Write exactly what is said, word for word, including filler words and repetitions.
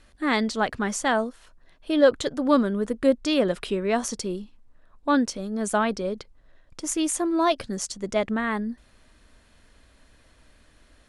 and, like myself, he looked at the woman with a good deal of curiosity, wanting, as I did, to see some likeness to the dead man.